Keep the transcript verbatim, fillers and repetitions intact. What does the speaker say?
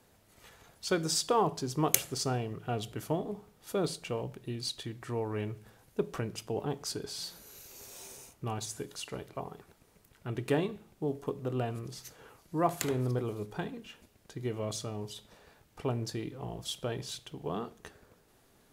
So the start is much the same as before. First job is to draw in the principal axis. Nice thick straight line. And again, we'll put the lens roughly in the middle of the page to give ourselves plenty of space to work.